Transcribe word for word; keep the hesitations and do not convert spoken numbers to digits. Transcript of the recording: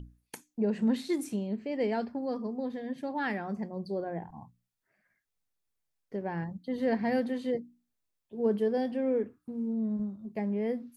有什么事情非得要通过和陌生人说话，然后才能做得了，对吧？就是还有就是，我觉得就是嗯，感觉